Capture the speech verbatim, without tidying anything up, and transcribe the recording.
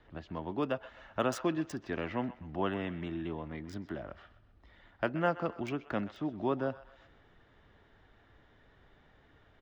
восьмого года расходится тиражом более миллиона экземпляров. Однако уже к концу года